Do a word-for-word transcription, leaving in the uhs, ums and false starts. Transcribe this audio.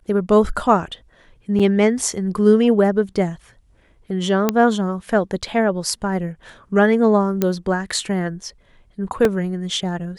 They were both caught in the immense and gloomy web of death, and Jean Valjean felt the terrible spider running along those black strands and quivering in the shadows.